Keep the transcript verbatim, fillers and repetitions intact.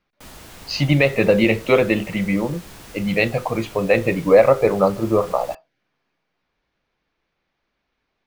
Si dimette da direttore del "Tribune" e diventa corrispondente di guerra per un altro giornale.